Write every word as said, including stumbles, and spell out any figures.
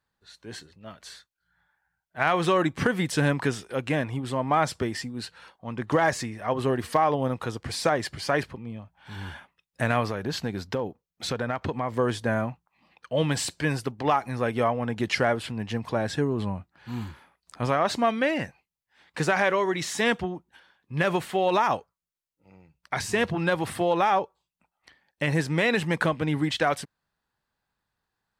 This, this is nuts. I was already privy to him because, again, he was on MySpace. He was on Degrassi. I was already following him because of Precise. Precise put me on. Mm-hmm. And I was like, this nigga's dope. So then I put my verse down. Omen spins the block and he's like, yo, I want to get Travis from the Gym Class Heroes on. Mm. I was like, that's my man. Because I had already sampled Never Fall Out. Mm. I sampled Never Fall Out, and his management company reached out to me.